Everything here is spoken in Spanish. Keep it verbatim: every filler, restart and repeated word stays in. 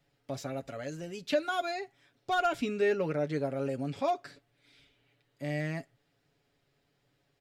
pasar a través de dicha nave para a fin de lograr llegar a Levon Hawk. Eh,